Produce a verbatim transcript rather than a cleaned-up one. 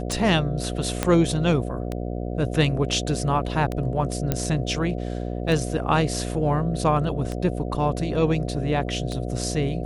the Thames was frozen over, a thing which does not happen once in a century, as the ice forms on it with difficulty owing to the actions of the sea.